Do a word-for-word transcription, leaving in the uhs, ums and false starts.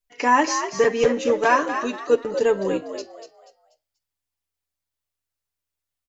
cas devíem jugar vuit contra vuit.